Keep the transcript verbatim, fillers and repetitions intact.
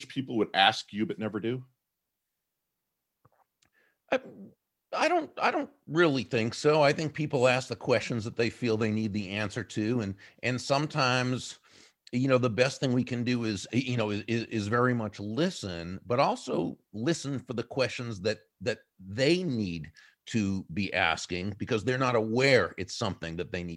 people would ask you but never do? I, I don't I don't really think so. I think people ask the questions that they feel they need the answer to, and and sometimes, you know, the best thing we can do is, you know, is, is very much listen, but also listen for the questions that that they need to be asking, because they're not aware it's something that they need